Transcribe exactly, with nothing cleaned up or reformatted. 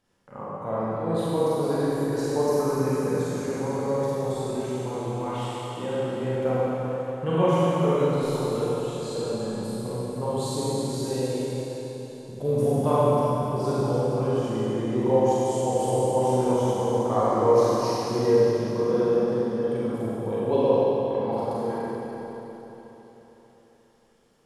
Ok. Também se pode fazer, dif- se pode fazer diferença, porque eu por acaso gosto de conselheiros mais, mais experientes e então não gosto muito da organização deles, sinceramente. Não, não me sinto assim com vontade de fazer compras e eu gosto, sou uma pessoa que gosta de ir ao supermercado e gosto de escolher verdadeiramente naquilo que vou comer. Eu adoro, é uma receita.